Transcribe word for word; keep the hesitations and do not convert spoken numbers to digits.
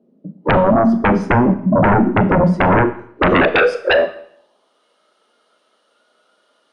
una espècie de potencial de pesca.